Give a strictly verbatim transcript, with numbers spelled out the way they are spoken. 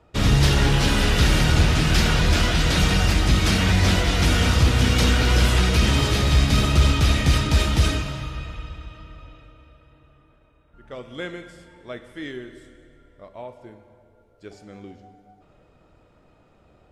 Because limits, like fears, are often just an illusion.